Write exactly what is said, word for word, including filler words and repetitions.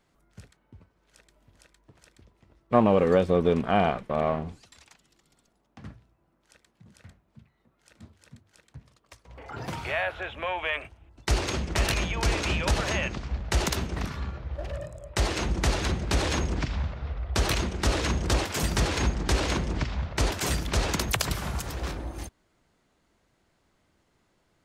I don't know where the rest of them at, though. Gas is moving. Enemy U A V overhead.